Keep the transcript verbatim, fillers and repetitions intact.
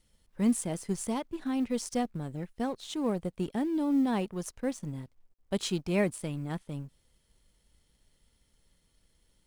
Princess, who sat behind her stepmother, felt sure that the unknown knight was Percinet, but she dared say nothing.